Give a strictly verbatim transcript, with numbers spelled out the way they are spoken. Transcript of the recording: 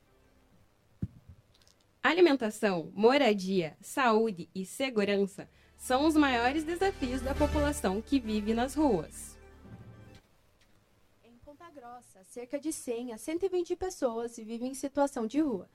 Alimentação, moradia, saúde e segurança são os maiores desafios da população que vive nas ruas. Em Ponta Grossa, cerca de cem a cento e vinte pessoas vivem em situação de rua.